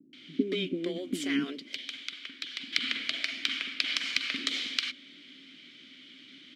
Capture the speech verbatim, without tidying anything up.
Big, bold sound.